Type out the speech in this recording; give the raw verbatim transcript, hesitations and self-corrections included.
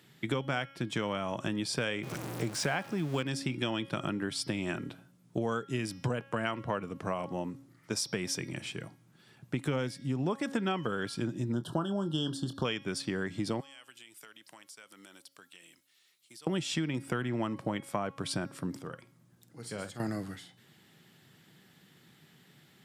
You go back to Joel and you say, exactly when is he going to understand? Or is Brett Brown part of the problem, the spacing issue? Because you look at the numbers, in, in the twenty-one games he's played this year, he's only averaging thirty point seven minutes per game. He's only shooting thirty-one point five percent from three. What's okay. his turnovers?